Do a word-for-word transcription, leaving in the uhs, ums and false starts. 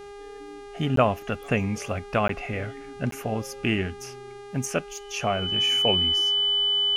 He laughed at things like dyed hair and false beards, and such childish follies.